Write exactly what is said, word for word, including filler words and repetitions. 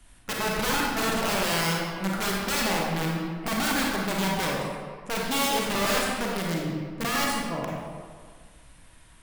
Because one goes away and comes further at him, and he will forgive them both. For he is the most forgiving, the merciful.